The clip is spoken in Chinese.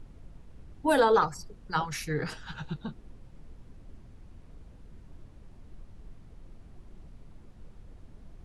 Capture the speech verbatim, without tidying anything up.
为了老师老师。